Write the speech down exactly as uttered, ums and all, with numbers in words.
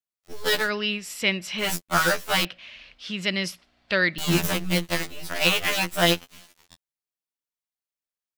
literally since his birth. Like, he's in his thirties, like mid thirties, right? And it's like,